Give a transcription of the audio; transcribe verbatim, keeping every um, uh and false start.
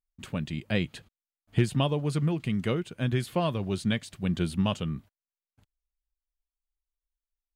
twenty-eight. His mother was a milking goat, and his father was next winter's mutton.